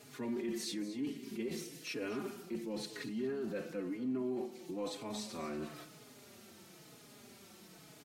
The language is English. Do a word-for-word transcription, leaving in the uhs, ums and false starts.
From its unique gesture, it was clear that the rhino was hostile.